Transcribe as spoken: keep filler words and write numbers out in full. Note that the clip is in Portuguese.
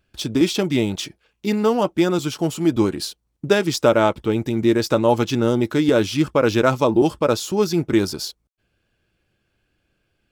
deste ambiente, e não apenas os consumidores. Deve estar apto a entender esta nova dinâmica e agir para gerar valor para suas empresas.